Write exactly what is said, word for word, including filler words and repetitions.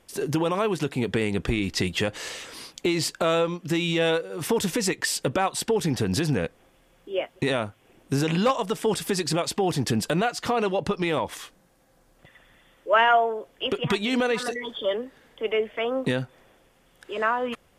when I was looking at being a P E teacher, is um, the uh, Fortophysics about Sportingtons, isn't it? Yeah. Yeah. There's a lot of the Fortophysics about Sportingtons, and that's kind of what put me off. Well, if but, you have but you managed to... to do things, yeah. you know,